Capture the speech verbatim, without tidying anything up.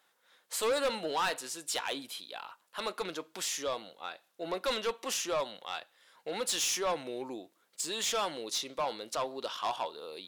所谓的母爱只是假议题啊，他们根本就不需要母爱，我们根本就不需要母爱，我们只需要母乳，只是需要母亲帮我们照顾的好好的而已。